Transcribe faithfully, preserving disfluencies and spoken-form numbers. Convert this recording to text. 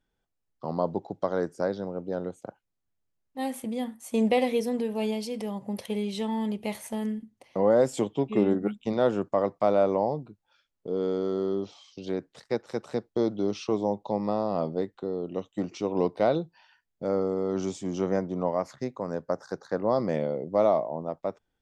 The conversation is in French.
On m'a beaucoup parlé de ça et j'aimerais bien le faire. Ah, c'est bien. C'est une belle raison de voyager, de rencontrer les gens, les personnes. Ouais, surtout que le Que- Burkina, je parle pas la langue. Euh, j'ai très très très peu de choses en commun avec euh, leur culture locale. Euh, je suis, je viens du Nord-Afrique, on n'est pas très très loin, mais euh, voilà, on n'a pas